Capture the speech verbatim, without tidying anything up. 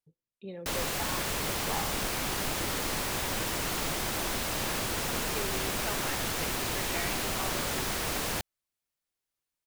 you know, give back as well. Thank you so much. Thank you for sharing all of this.